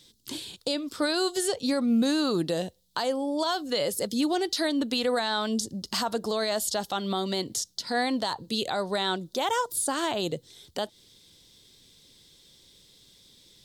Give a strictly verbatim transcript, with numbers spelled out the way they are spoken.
Improves your mood. I love this. If you want to turn the beat around, have a Gloria Estefan moment, turn that beat around, get outside. That's